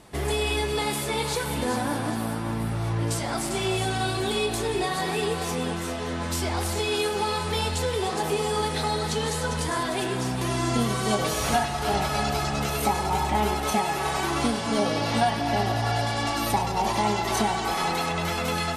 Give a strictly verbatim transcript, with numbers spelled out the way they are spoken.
Cancha,